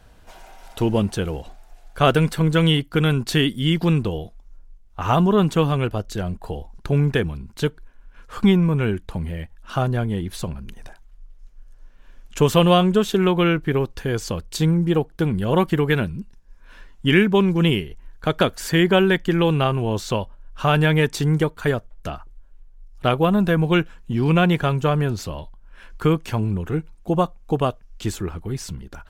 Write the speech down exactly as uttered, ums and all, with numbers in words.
두 번째로 가등청정이 이끄는 제이 군도 아무런 저항을 받지 않고 동대문, 즉 흥인문을 통해 한양에 입성합니다. 조선왕조실록을 비롯해서 징비록 등 여러 기록에는 일본군이 각각 세 갈래 길로 나누어서 한양에 진격하였다 라고 하는 대목을 유난히 강조하면서 그 경로를 꼬박꼬박 기술하고 있습니다.